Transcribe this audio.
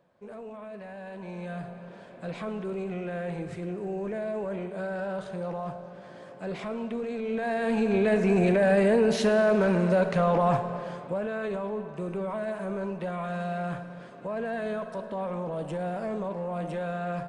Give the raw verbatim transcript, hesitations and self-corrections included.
أو علانية. الحمد لله في الأولى والآخرة. الحمد لله الذي لا ينسى من ذكره ولا يرد دعاء من دعاه ولا يقطع رجاء من رجاه.